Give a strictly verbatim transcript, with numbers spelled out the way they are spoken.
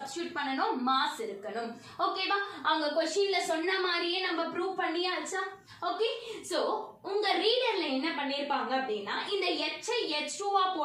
Substitute பண்ணனும், mass இருக்கணும். ஓகேவா? அவங்க क्वेश्चनல சொன்ன மாதிரியே நம்ம ப்ரூவ் பண்ணியாச்சா? ஓகே, சோ உங்க ரீடர்ல என்ன பண்ணிருப்பாங்க அப்படினா இந்த H ஐ H two ஆ